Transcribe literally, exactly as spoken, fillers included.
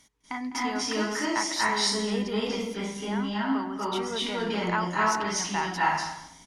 Antiochus actually invaded Bithynia, but withdrew again without risking a battle.